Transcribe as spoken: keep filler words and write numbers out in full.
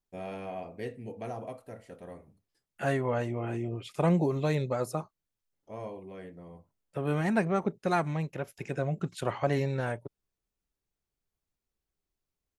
فبقيت م- بلعب اكتر شطرنج. ايوه ايوه ايوه، شطرنج اونلاين بقى صح؟ اه اونلاين اه. طب بما انك بقى كنت تلعب ماينكرافت كده، ممكن تشرحها لي ان